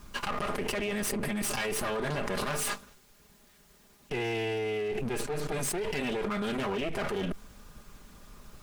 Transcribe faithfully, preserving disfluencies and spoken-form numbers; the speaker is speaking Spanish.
Aparte, ¿qué haría en ese, en esa, a esa hora en la terraza? Eh, después pensé en el hermano de mi abuelita, pero el